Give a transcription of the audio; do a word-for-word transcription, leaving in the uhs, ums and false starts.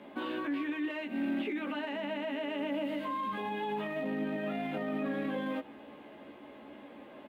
je les tuerai.